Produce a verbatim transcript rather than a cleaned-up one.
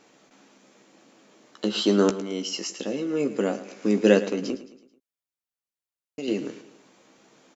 Афина, у меня есть сестра и мой брат. Мой брат Вадим, Ирина.